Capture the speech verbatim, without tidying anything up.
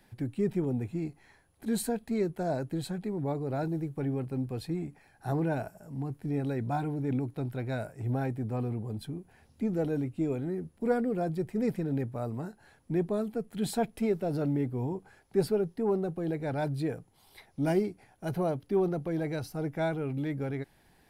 त्यो के थियो भनेदेखि त्रिसठी यता त्रिसठीमा भएको राजनीतिक परिवर्तनपछि हाम्रा म तिनीहरूलाई बाह्र बुँदे लोकतन्त्रका हिमायती दलहरू भन्छु, ती दलहरूले के हो भने पुरानो राज्य थिँदै थिएन नेपालमा। नेपाल त त्रिसठी यता जन्मिएको हो, त्यसबाट त्योभन्दा पहिलाका राज्यलाई अथवा त्योभन्दा पहिलाका सरकारहरूले गरेका